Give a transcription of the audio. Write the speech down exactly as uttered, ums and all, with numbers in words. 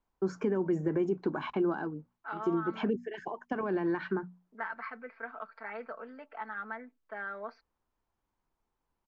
صوص كده وبالزبادي بتبقى حلوة قوي. انت اه اللي بتحبي عملت. الفراخ اكتر ولا اللحمة؟ لا، بحب الفراخ اكتر. عايزه اقولك انا عملت وصفه